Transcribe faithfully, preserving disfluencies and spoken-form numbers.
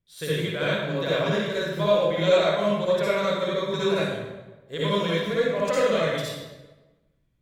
ସେହି ବ୍ୟାଙ୍କ ମୋତେ ଆମେରିକାରେ ଥିବା ମୋ ପିଲାର ଆକାଉଣ୍ଟ ପରିଚାଳନା କରିବାକୁ ଦେଉନାହିଁ ଏବଂ ମୁଁ ଏଥିପାଇଁ ପ୍ରଚଣ୍ଡ ରାଗିଛି।